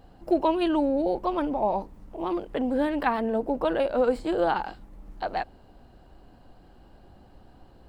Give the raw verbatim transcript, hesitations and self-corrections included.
กูก็ไม่รู้ก็มันบอกว่ามันเป็นเพื่อนกันแล้วกูก็เลยเออเชื่อแบบ